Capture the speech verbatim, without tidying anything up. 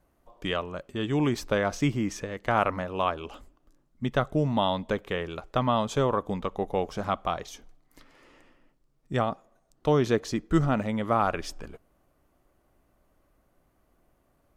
lattialle ja julistaja sihisee käärmeen lailla. Mitä kummaa on tekeillä? Tämä on seurakuntakokouksen häpäisy. Ja toiseksi pyhän hengen vääristely.